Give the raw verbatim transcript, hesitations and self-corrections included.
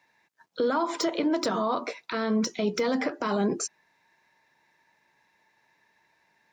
Laughter in the dark and a delicate balance.